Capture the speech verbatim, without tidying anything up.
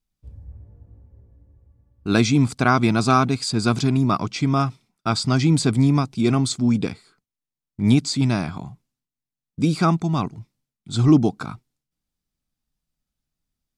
Ležím v trávě na zádech se zavřenýma očima a snažím se vnímat jenom svůj dech. Nic jiného. Dýchám pomalu, zhluboka.